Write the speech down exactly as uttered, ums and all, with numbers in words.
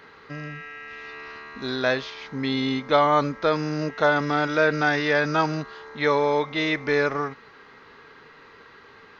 लक्ष्मीकान्तं कमलनयनं योगिभिर्